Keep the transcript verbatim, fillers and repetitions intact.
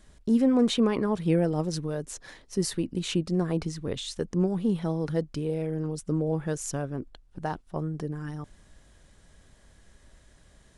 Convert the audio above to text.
even when she might not hear a lover's words, so sweetly she denied his wish, that the more he held her dear, and was the more her servant for that fond denial.